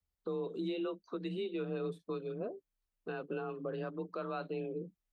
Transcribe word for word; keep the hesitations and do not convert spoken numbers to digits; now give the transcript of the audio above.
तो ये लोग खुद ही जो है उसको जो है अपना बढ़िया बुक करवा देंगे।